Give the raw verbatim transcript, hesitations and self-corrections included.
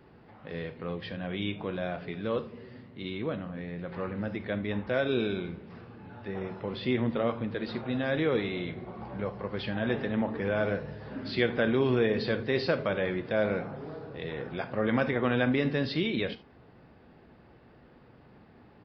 eh, producción avícola, feedlot, y bueno, eh, la problemática ambiental de por sí es un trabajo interdisciplinario y los profesionales tenemos que dar cierta luz de certeza para evitar eh, las problemáticas con el ambiente en sí y